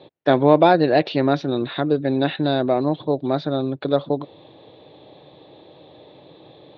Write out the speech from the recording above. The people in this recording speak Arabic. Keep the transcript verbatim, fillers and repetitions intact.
طب هو بعد الأكل مثلًا حابب إن إحنا بقى نخرج مثلًا كده خروجة